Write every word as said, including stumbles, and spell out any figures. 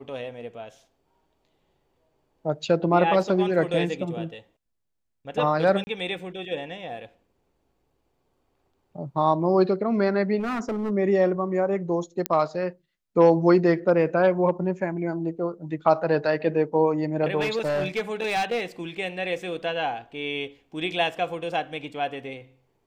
Photo है मेरे पास। अच्छा तुम्हारे पास अभी भी रखे हैं इसका मतलब? मतलब बचपन के मेरे फोटो जो है ना यार। हाँ मैं वही तो कह रहा हूँ, मैंने भी ना असल में मेरी एल्बम यार एक दोस्त के पास है, तो वही देखता रहता है, वो अपने फैमिली फैमिली को दिखाता रहता है कि देखो ये मेरा अरे भाई वो दोस्त है। स्कूल के फोटो याद है? स्कूल के अंदर ऐसे होता था कि पूरी क्लास का फोटो साथ में खिंचवाते थे।